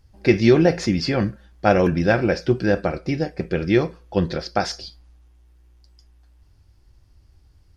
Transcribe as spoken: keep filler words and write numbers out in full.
que dio la exhibición para olvidar la estúpida partida que perdió contra Spassky.